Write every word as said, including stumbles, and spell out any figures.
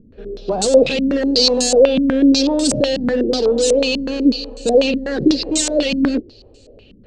وأوحينا إلى أم موسى أن أرضعيه فإذا خفت عليه